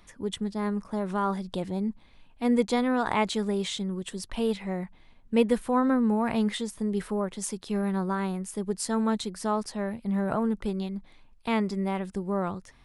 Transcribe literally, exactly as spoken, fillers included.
which Madame Clerval had given, and the general adulation which was paid her, made the former more anxious than before to secure an alliance that would so much exalt her in her own opinion and in that of the world.